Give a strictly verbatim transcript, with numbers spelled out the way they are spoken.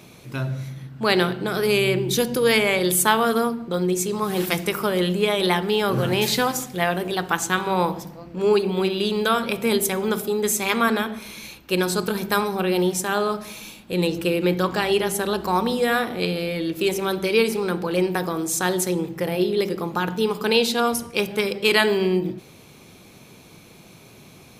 ¿Qué tal? Bueno, no, eh, yo estuve el sábado donde hicimos el festejo del Día del Amigo con ellos. La verdad que la pasamos muy, muy lindo. Este es el segundo fin de semana que nosotros estamos organizados en el que me toca ir a hacer la comida. El fin de semana anterior hicimos una polenta con salsa increíble que compartimos con ellos. Este eran